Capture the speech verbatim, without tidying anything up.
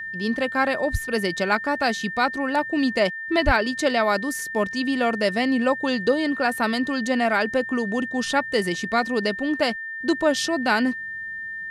dintre care optsprezece la Cata și patru la Cumite. Medalii ce le-au adus sportivilor deveni locul doi în clasamentul general pe cluburi cu șaptezeci și patru de puncte, după Șodan,